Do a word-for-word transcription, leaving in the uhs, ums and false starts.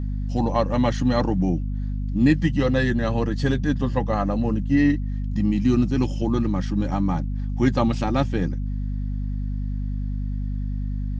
kgolo a mashome a robong nnete ke yona ene ya hore tšhelete e tlo hlokahala mono ke dimilione tse lekgolo le mashome a mane ho etsa mohlala fela